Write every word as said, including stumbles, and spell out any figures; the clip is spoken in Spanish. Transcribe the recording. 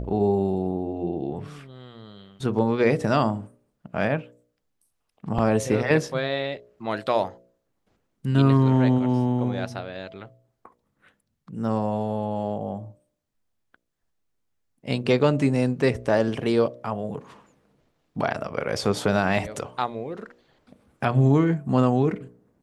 Uf, Mm, supongo que este, ¿no? A ver, vamos a ver si es Creo que ese. fue Molotov, Guinness World Records. ¿Cómo ibas a No, verlo? no. ¿En qué continente está el río Amur? Bueno, pero eso suena a Río esto. Amur. Amur, Monamur.